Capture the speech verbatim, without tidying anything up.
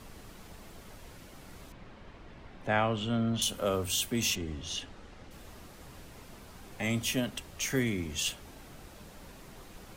Thousands of species. Ancient trees.